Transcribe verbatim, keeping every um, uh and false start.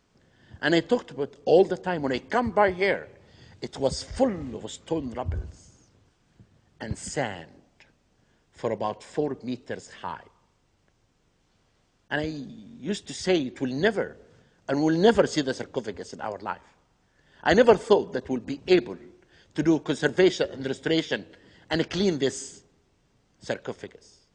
And I talked about all the time. When I come by here, it was full of stone rubbles and sand for about four meters high. And I used to say it will never, and we'll never see the sarcophagus in our life. I never thought that we'll be able to do conservation and restoration and clean this sarcophagus.